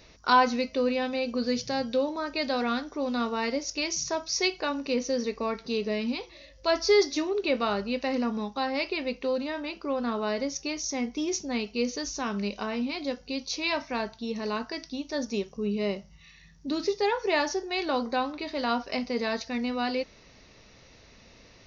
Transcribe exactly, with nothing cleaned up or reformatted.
आज विक्टोरिया में गुज़िश्ता दो माह के दौरान कोरोना वायरस के सबसे कम केसेस रिकॉर्ड किए गए हैं। पच्चीस जून के बाद ये पहला मौका है कि विक्टोरिया में कोरोना वायरस के सैंतीस नए केसेस सामने आए हैं, जबकि छह अफराद की हलाकत की तस्दीक हुई है। दूसरी तरफ रियासत में लॉकडाउन के खिलाफ एहतजाज करने वाले